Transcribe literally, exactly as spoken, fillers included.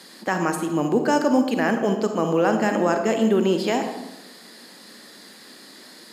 Entah masih membuka kemungkinan untuk memulangkan warga Indonesia